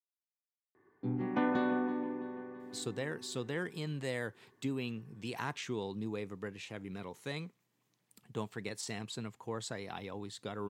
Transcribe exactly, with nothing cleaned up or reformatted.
So they're so they're in there doing the actual new wave of British heavy metal thing. Don't forget Samson, of course. I, I always got to